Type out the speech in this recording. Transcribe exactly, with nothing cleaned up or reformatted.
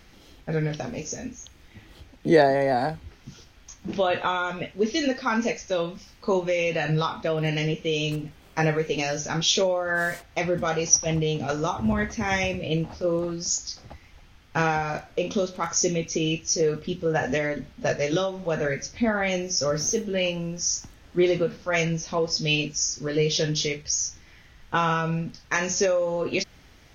I don't know if that makes sense. Yeah, yeah, yeah. But um, within the context of COVID and lockdown and anything and everything else, I'm sure everybody's spending a lot more time in closed, uh, in close proximity to people that they're that they love, whether it's parents or siblings, really good friends, housemates, relationships, um, and so you're